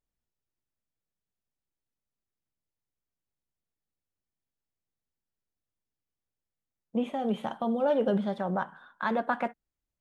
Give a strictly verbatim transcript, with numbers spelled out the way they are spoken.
Bisa bisa, pemula juga bisa coba. Ada paket